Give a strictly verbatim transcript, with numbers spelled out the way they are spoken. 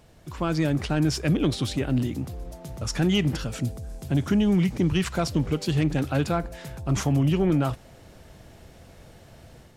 Quasi ein kleines Ermittlungsdossier anlegen. Das kann jeden treffen. Eine Kündigung liegt im Briefkasten und plötzlich hängt dein Alltag an Formulierungen nach